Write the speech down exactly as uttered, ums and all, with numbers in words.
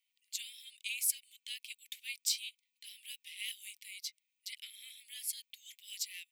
जँ हम एहि सब मुद्दा के उठबैत छी तऽ हमरा भय होइत अछि जे अहाँ हमरा सँ दूर भऽ जायब।